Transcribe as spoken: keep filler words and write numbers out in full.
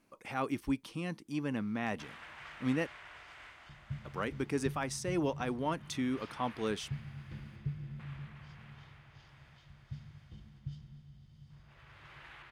how if we can't even imagine, I mean, that, right? Because if I say, well, I want to accomplish